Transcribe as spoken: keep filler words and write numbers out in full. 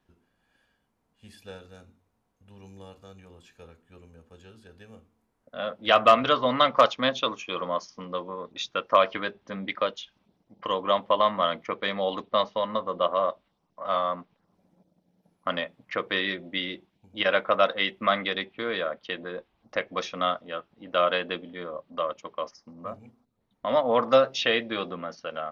hislerden, durumlardan yola çıkarak yorum yapacağız ya, değil mi? Ya ben biraz ondan kaçmaya çalışıyorum aslında. Bu işte takip ettiğim birkaç program falan var. Yani köpeğim olduktan sonra da daha um, hani köpeği bir yere kadar eğitmen gerekiyor ya. Kedi tek başına ya, idare edebiliyor daha çok aslında. Hı hı. Ama orada şey diyordu mesela.